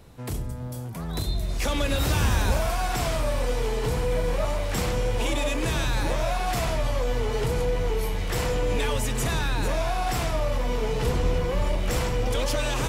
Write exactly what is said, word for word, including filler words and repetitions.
Coming alive. Heat of the night. Now is the time. Don't try to hide.